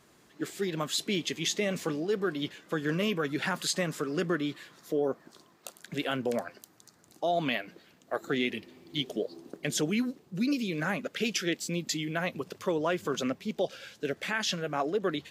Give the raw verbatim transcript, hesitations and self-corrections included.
your freedom of speech. If you stand for liberty for your neighbor, you have to stand for liberty for the unborn. All men are created equal. And so we we need to unite. The patriots need to unite with the pro-lifers and the people that are passionate about liberty